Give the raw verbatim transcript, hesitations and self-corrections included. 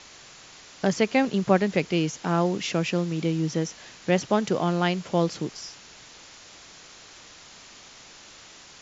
A second important factor is how social media users respond to online falsehoods.